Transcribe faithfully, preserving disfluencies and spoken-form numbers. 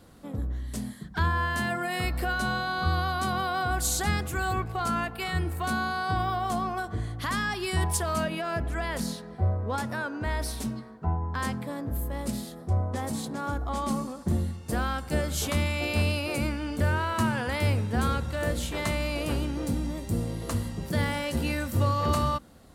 I recall Central Park in fall, how you tore your dress, what a mess. I confess that's not all. Darker shame, darling, darker shame.